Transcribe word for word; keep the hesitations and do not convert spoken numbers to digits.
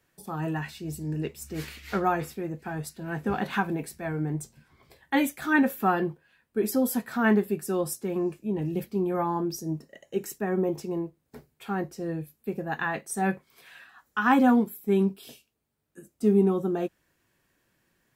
eyelashes and the lipstick arrived through the post, and I thought I'd have an experiment. And it's kind of fun, but it's also kind of exhausting, you know, lifting your arms and experimenting and trying to figure that out. So I don't think doing all the makeup